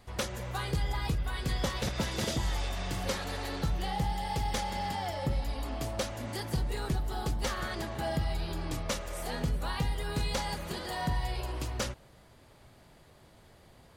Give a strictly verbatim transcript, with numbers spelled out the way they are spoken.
Find the light, find the light, find the light. Standing in the flame. It's a beautiful kind of pain. Setting fire to yesterday.